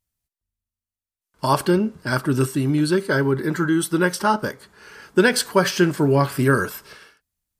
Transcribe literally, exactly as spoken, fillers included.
Often, after the theme music, I would introduce the next topic. The next question for Walk the Earth